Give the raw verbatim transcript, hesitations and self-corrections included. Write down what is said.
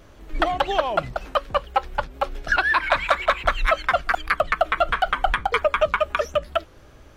Problem.